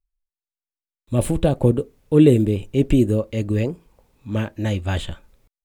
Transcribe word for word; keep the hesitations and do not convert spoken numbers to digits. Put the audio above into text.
Mafuta kod olembe ipidho e gweng' ma Naivasha.